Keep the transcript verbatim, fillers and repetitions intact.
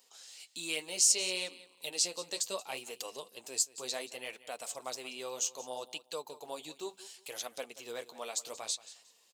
Y en ese, en ese contexto hay de todo. Entonces puedes ahí tener plataformas de vídeos como TikTok o como YouTube que nos han permitido ver cómo las tropas